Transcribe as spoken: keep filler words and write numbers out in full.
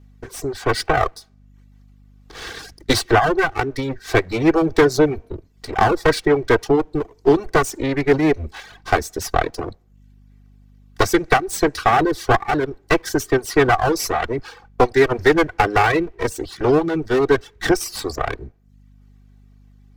versperrt. Ich glaube an die Vergebung der Sünden, die Auferstehung der Toten und das ewige Leben, heißt es weiter. Das sind ganz zentrale, vor allem existenzielle Aussagen, um deren Willen allein es sich lohnen würde, Christ zu sein.